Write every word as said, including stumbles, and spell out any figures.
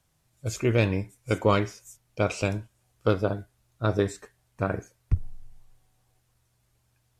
Ysgrifennu, y gwaith, darllen, fyddai, addysg, daeth